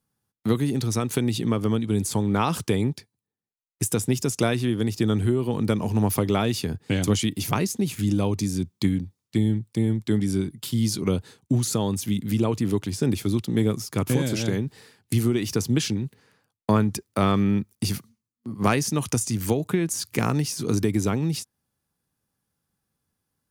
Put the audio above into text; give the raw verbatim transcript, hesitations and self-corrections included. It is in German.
wirklich interessant finde ich immer, wenn man über den Song nachdenkt, ist das nicht das Gleiche, wie wenn ich den dann höre und dann auch nochmal vergleiche. Ja. Zum Beispiel, ich weiß nicht, wie laut diese Düm, Düm, Düm, Düm, diese Keys oder U-Sounds, wie, wie laut die wirklich sind. Ich versuchte mir das gerade vorzustellen, ja, ja. wie würde ich das mischen. Und ähm, ich weiß noch, dass die Vocals gar nicht so, also der Gesang nicht